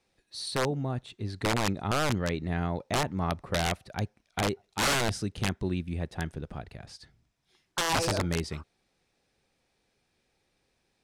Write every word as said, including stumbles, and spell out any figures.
so much is going on right now at Mobcraft. I, I, I honestly can't believe you had time for the podcast. This is amazing.